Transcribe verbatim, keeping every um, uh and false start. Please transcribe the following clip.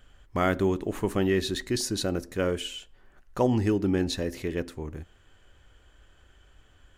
Maar door het offer van Jezus Christus aan het kruis kan heel de mensheid gered worden.